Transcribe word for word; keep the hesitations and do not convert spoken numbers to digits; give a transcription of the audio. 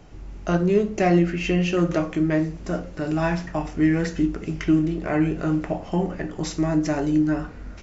A New television Show documented The Lives of various People including Irene Ng Phek Hoong and Osman Zailani